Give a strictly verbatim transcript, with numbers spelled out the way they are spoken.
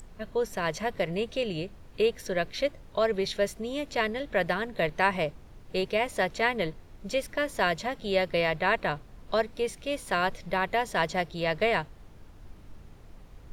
को साझा करने के लिए एक सुरक्षित और विश्वसनीय चैनल प्रदान करता है, एक ऐसा चैनल जिसका साझा किया गया डाटा और किसके साथ डाटा साझा किया गया